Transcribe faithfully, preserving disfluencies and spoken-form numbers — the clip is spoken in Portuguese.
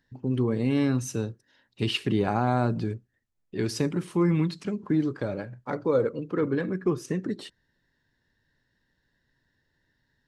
com doença, resfriado. Eu sempre fui muito tranquilo, cara. Agora, um problema que eu sempre tive